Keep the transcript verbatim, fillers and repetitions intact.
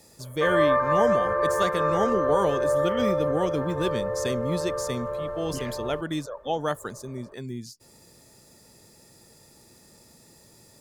It's very normal. It's like a normal world. It's literally the world that we live in. Same music, same people, same celebrities are all referenced in these in these